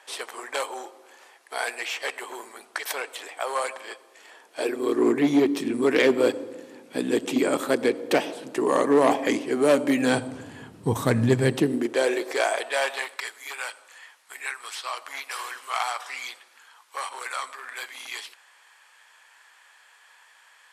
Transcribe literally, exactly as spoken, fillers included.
شفناه ما نشهده من كثرة الحوادث المرورية المرعبة التي أخذت تحت أرواح شبابنا، مخلفة بذلك أعدادا كبيرة من المصابين والمعاقين، وهو الأمر الذي